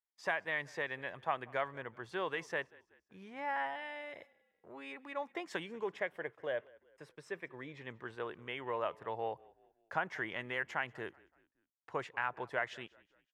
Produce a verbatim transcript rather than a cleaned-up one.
sat there and said, and I'm talking the government of Brazil, they said, yeah, we we don't think so. You can go check for the clip. It's a specific region in Brazil. It may roll out to the whole country, and they're trying to push Apple to actually